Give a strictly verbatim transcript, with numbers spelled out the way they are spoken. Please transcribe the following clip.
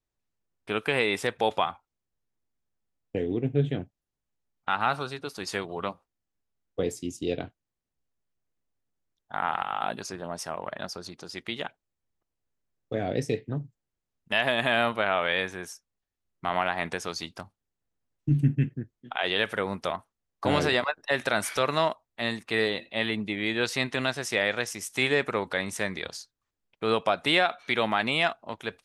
Creo que se dice popa. ¿Seguro, socio? Ajá, socito, estoy seguro. Pues sí, sí era. Ah, yo soy demasiado bueno, socito, sí pilla. Pues a veces, ¿no? Pues a veces, mama la gente, socito. A yo le pregunto, ¿cómo se Hágale. llama el trastorno en el que el individuo siente una necesidad irresistible de provocar incendios? ¿Ludopatía, piromanía o cleptomanía?